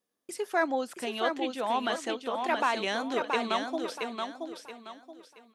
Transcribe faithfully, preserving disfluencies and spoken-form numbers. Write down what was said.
E se for música em outro idioma, se eu tô trabalhando, eu não consigo, eu não consigo, eu não consigo.